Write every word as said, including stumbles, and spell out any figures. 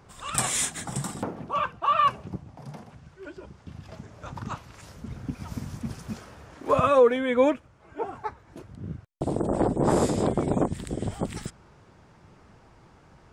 Wow, det er godt.